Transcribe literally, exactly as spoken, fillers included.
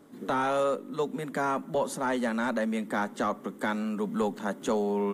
ตาลูกมีการโบสไลอย่างนั้นได้มีการจับประกันรูปโลกทาโจ